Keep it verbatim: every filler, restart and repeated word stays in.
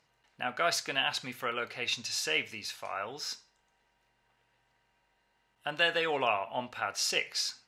Now Geist is going to ask me for a location to save these files. And there they all are on pad six.